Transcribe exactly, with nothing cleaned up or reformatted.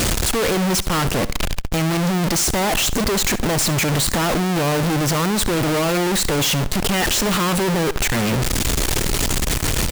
were in his pocket, and when he dispatched the district messenger to Scotland Yard, he was on his way to Waterloo Station to catch the Havre boat train.